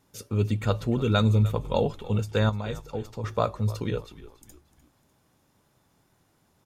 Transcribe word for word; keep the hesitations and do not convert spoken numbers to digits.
wird die Kathode langsam verbraucht und ist daher meist austauschbar konstruiert.